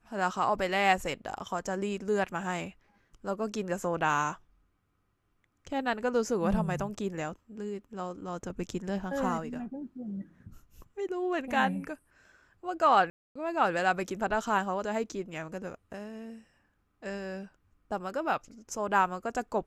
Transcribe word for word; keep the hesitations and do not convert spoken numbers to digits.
แล้วเขาเอาไปแล่เสร็จอ่ะเขาจะรีดเลือดมาให้แล้วก็กินกับโซดาแค่นั้นก็รู้สึกว่าทำไมต้องกินแล้วเลือดเราเราจะไปกินเลือดข้างคาวอีกอ่ะไม่รู้เหมือนกันก็เมื่อก่อนเมื่อก่อนเวลาไปกินภัตตาคารเขาก็จะให้กินไงมันก็จะแบบเออเออแต่มันก็แบบโซดามันก็จะกลบ